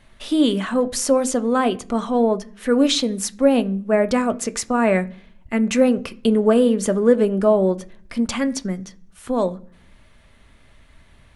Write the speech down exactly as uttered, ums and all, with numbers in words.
He, hope's source of light, behold, fruition spring where doubts expire, and drink in waves of living gold, contentment full.